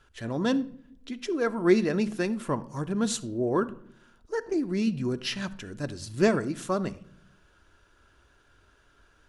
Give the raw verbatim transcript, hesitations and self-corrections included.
Gentlemen, did you ever read anything from Artemus Ward? Let me read you a chapter that is very funny.